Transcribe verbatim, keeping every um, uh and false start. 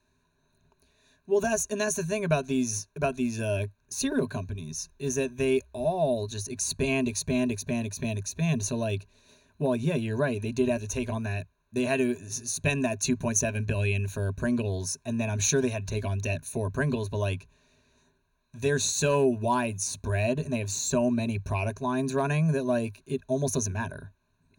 Well, that's and that's the thing about these about these uh, cereal companies is that they all just expand, expand, expand, expand, expand. So like, well, yeah, you're right. They did have to take on that. They had to spend that two point seven billion dollars for Pringles, and then I'm sure they had to take on debt for Pringles. But like, they're so widespread and they have so many product lines running that like it almost doesn't matter.